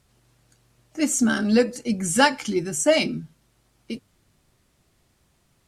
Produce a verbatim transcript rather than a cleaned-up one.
This man looked exactly the same.